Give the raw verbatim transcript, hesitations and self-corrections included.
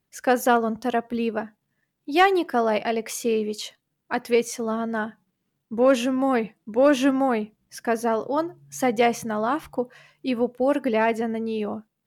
— сказал он торопливо. «Я Николай Алексеевич», — ответила она. «Боже мой, боже мой», — сказал он, садясь на лавку и в упор глядя на нее.